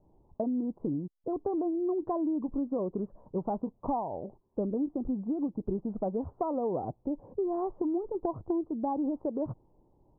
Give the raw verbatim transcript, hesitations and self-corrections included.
é meeting. Eu também nunca ligo para os outros. Eu faço call. Também sempre digo que preciso fazer follow-up. E acho muito importante dar e receber